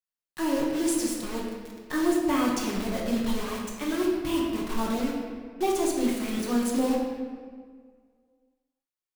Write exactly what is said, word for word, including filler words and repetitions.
Oh, Mister Snake, I was bad-tempered and impolite, and I beg your pardon. Let us be friends once more.